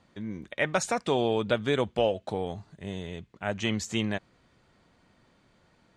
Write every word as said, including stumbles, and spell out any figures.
È bastato davvero poco eh, a James Dean